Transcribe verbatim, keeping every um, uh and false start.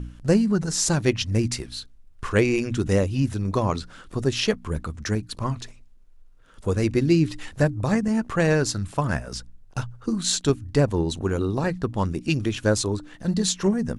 They were the savage natives, praying to their heathen gods for the shipwreck of Drake's party. For they believed that by their prayers and fires, a host of devils would alight upon the English vessels and destroy them.